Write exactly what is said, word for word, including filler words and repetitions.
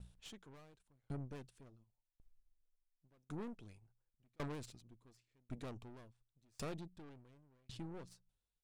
She cried for her bad fellow. But Gwynplaine, become restless because he had begun to laugh, decided to remain where he was.